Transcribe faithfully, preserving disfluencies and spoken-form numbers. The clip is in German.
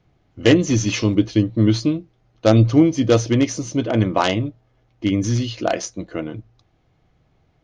Wenn Sie sich schon betrinken müssen, dann tun Sie das wenigstens mit einem Wein, den Sie sich leisten können.